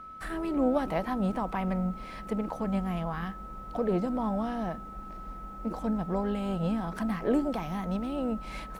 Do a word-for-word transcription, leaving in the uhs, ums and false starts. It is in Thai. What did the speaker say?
ถ้าไม่รู้อะแต่ถ้าทำอย่างนี้ต่อไปมันจะเป็นคนยังไงวะคนอื่นจะมองว่าเป็นคนแบบโลเลอย่างนี้เหรอขนาดเรื่องใหญ่ขนาดนี้ไม่